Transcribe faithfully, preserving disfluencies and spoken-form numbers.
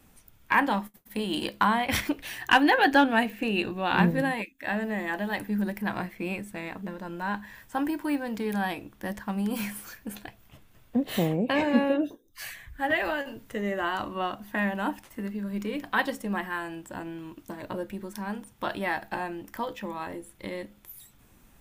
And our feet. I I've never done my feet, but I feel Mm. like I don't know. I don't like people looking at my feet, so I've never done that. Some people even do like their tummies. It's like Okay. um, I don't want to do that, but fair enough to the people who do. I just do my hands and like other people's hands. But yeah, um, culture-wise, it's